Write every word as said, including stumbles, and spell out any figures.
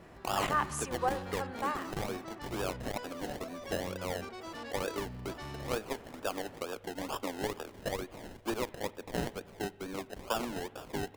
Perhaps you won't come back.